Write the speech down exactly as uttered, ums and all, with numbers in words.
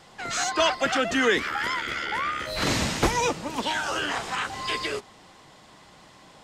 Stop what you're doing!